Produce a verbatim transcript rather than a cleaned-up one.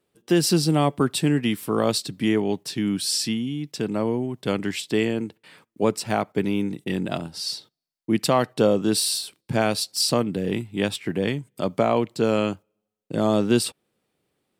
This is an opportunity for us to be able to see, to know, to understand what's happening in us. We talked uh, this past Sunday, yesterday, about uh, uh, this